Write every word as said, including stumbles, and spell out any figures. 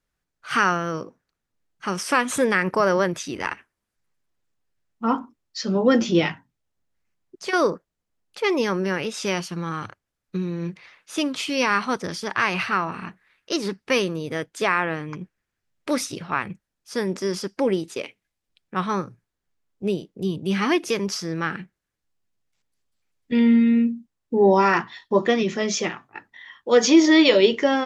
好好算是难过的问题啦。啊，什么问题呀？就就你有没有一些什么嗯兴趣啊，或者是爱好啊，一直被你的家人不喜欢，甚至是不理解，然后你你你还会坚持吗？嗯，我啊，我跟你分享吧。我其实有一个